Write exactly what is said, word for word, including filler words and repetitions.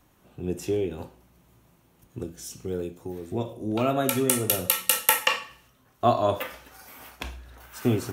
The material looks really cool. What what am I doing with them? Uh oh. It's gonna be some